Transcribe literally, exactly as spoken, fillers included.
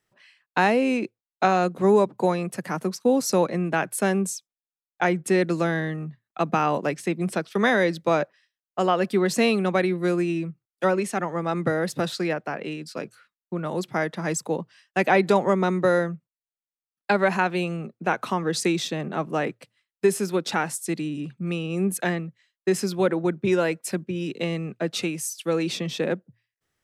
I, uh, grew up going to Catholic school, so in that sense, I did learn about, like, saving sex for marriage, but a lot like you were saying, nobody really or at least I don't remember, especially at that age, like, who knows, prior to high school. Like, I don't remember ever having that conversation of, like, this is what chastity means, and this is what it would be like to be in a chaste relationship.